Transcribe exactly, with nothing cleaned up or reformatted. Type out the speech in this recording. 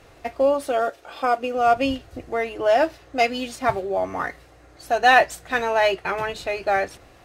Michael's or Hobby Lobby where you live. Maybe you just have a Walmart. So that's kind of like, I want to show you guys